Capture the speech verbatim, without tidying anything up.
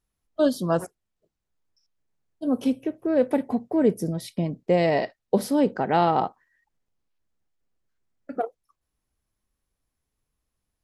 どうします？でも結局、やっぱり国公立の試験って遅いから、だから